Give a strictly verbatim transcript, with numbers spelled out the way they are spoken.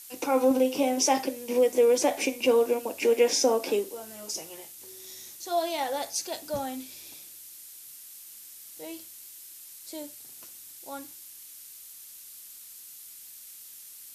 probably came second with the reception children, which were just so cute when they were singing it. So yeah, let's get going. Three, two, one.